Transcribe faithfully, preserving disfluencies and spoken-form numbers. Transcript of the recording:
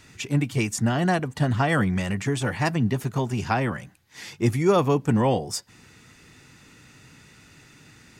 which indicates nine out of ten hiring managers are having difficulty hiring. If you have open roles,